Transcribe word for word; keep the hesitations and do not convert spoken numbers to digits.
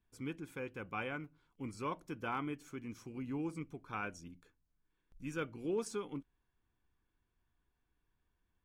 das Mittelfeld der Bayern und sorgte damit für den furiosen Pokalsieg. Dieser große und